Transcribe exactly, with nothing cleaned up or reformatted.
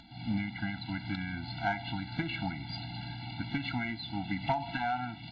nutrients, which is actually fish waste. The fish waste will be pumped out of